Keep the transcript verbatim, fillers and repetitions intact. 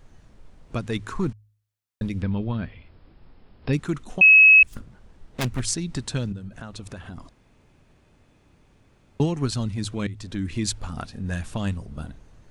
But they could sending them away. They could quiet them and proceed to turn them out of the house. The Lord was on his way to do his part in their final man.